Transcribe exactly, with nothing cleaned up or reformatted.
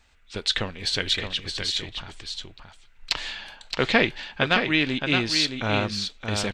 that's currently associated currently with, associated this with this toolpath. Okay, and okay. that really and is, that really um, is, uh, is